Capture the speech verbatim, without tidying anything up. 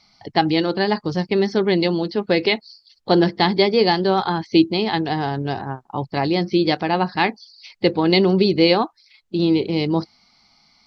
También otra de las cosas que me sorprendió mucho fue que cuando estás ya llegando a Sydney, a, a- a Australia en sí, ya para bajar, te ponen un video y eh,